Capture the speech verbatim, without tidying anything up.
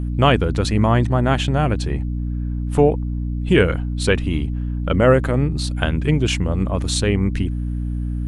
neither does he mind my nationality. For, here, said he, Americans and Englishmen are the same people.